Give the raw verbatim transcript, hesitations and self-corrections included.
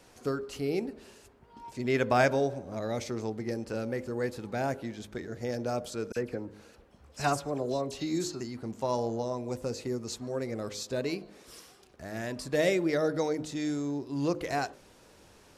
thirteen. If you need a Bible, our ushers will begin to make their way to the back. You just put your hand up so that they can pass one along to you so that you can follow along with us here this morning in our study. And today we are going to look at